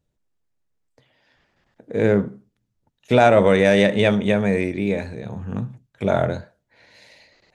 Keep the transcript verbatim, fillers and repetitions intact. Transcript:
Eh, claro, pero ya, ya, ya, ya me dirías, digamos, ¿no? Claro.